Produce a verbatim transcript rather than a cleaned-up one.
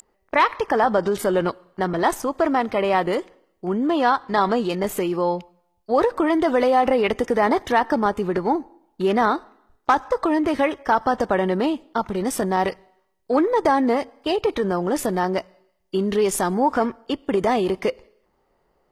பிராக்டிக்கலா பதில் சொல்லணும். நம்மளா சூப்பர்மேன் கிடையாது. உண்மையா நாம என்ன செய்வோம்? ஒரு குழந்தை விளையாடுற இடத்துக்கு தானே ட்ராக்க மாத்தி விடுவோம். ஏன்னா பத்து குழந்தைகள் காப்பாத்தப்படணுமே அப்படின்னு சொன்னாரு. உண்மைதான்னு கேட்டுட்டு இருந்தவங்களும் சொன்னாங்க. இன்றைய சமூகம் இப்படிதான் இருக்கு.